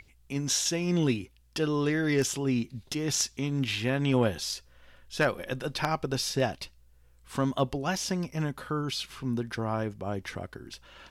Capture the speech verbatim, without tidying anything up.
insanely, deliriously disingenuous. So, at the top of the set, from a blessing and a curse from the drive-by truckers.